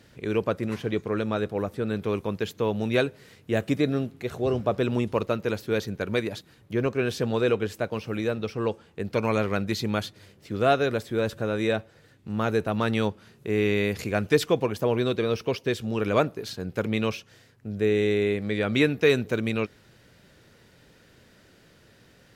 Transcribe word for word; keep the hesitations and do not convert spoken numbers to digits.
Europa tiene un serio problema de población dentro del contexto mundial y aquí tienen que jugar un papel muy importante las ciudades intermedias. Yo no creo en ese modelo que se está consolidando solo en torno a las grandísimas ciudades, las ciudades cada día más de tamaño eh, gigantesco, porque estamos viendo determinados costes muy relevantes en términos de medio ambiente, en términos